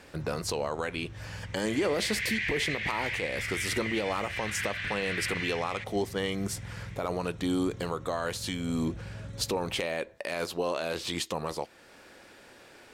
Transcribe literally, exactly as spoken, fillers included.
and done so already. And yeah, let's just keep pushing the podcast, because there's going to be a lot of fun stuff planned. There's going to be a lot of cool things that I want to do in regards to Storm Chat as well as G Storm as a whole.